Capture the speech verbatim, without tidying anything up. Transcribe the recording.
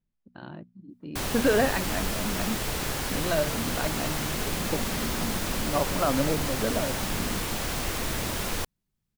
Đấy, thì thực sự đấy anh anh anh anh những là anh anh cũng nó cũng là cái môn mà rất là